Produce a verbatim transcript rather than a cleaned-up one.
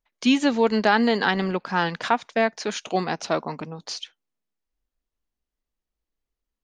Diese wurden dann in einem lokalen Kraftwerk zur Stromerzeugung genutzt.